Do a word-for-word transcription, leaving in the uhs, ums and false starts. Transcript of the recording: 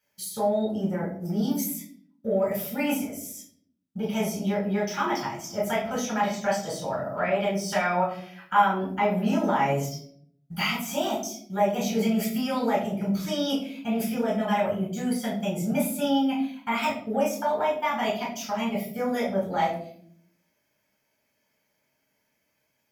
soul either leaves or freezes because you're you're traumatized. It's like post-traumatic stress disorder, right? And so um, I realized that's it. Like, and she was, and you feel like incomplete, and you feel like no matter what you do, something's missing. And I had always felt like that, but I kept trying to fill it with like